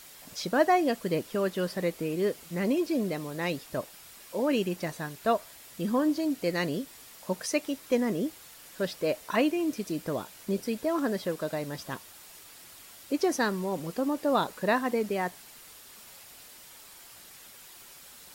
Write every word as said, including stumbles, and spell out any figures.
千葉大学で教授をされている何人でもない人、大利リチャさんと日本人って何？国籍って何？そしてアイデンティティとはについてお話を伺いました。リチャさんももともとはクラハで出会っ